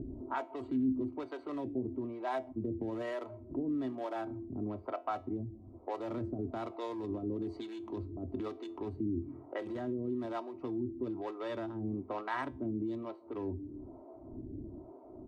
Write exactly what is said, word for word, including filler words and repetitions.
actos cívicos, pues es una oportunidad de poder conmemorar a nuestra patria, poder resaltar todos los valores cívicos, patrióticos, y el día de hoy me da mucho gusto el volver a entonar también nuestro